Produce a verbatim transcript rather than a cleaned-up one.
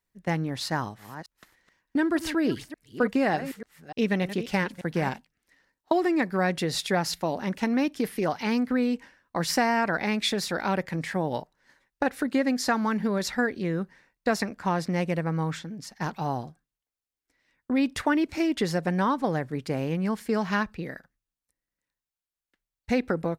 than yourself. Number three, forgive, even if you can't forget. Holding a grudge is stressful and can make you feel angry or sad or anxious or out of control. But forgiving someone who has hurt you doesn't cause negative emotions at all. Read twenty pages of a novel every day and you'll feel happier. Paper book